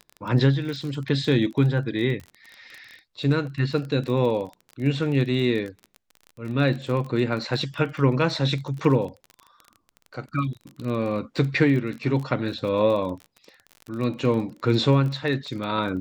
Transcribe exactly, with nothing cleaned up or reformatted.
많이 저질렀으면 좋겠어요, 유권자들이. 지난 대선 때도 윤석열이 얼마였죠? 거의 한 사십팔 퍼센트인가 사십구 퍼센트 가까운 어, 득표율을 기록하면서 물론 좀 근소한 차였지만